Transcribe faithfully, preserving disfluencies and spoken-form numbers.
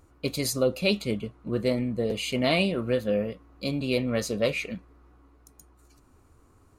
It is located within the Cheyenne River Indian Reservation.